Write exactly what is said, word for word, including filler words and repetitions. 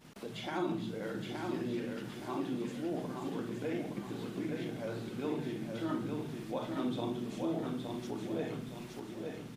The challenge there, challenge there, onto the floor for debate, because the leadership has the ability to determine what comes onto the floor, comes onto the debate.